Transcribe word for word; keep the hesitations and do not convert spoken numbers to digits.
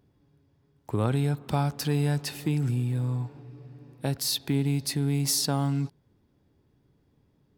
Gloria Patri et Filio et Spiritui Sancti.